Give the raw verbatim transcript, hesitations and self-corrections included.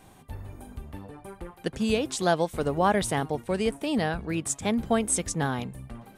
The pH level for the water sample for the Athena reads ten point six nine.